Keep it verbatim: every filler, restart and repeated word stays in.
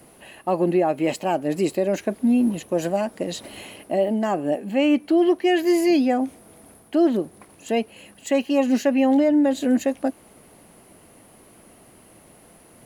Algum dia havia estradas disto, eram os caminhinhos com as vacas, nada. Veio tudo o que eles diziam, tudo. Sei, sei que eles não sabiam ler, mas não sei como é.